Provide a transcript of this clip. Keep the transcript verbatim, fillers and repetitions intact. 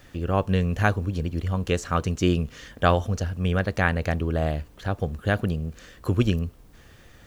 อีกรอบนึงถ้าคุณผู้หญิงได้อยู่ที่ห้องเกสต์เฮาส์จริงๆเราคงจะมีมาตรการในการดูแลถ้าผมถ้าคุณหญิงคุณผู้หญิง